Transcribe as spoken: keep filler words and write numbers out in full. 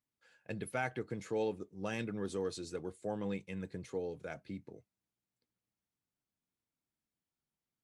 and de facto control of land and resources that were formerly in the control of that people.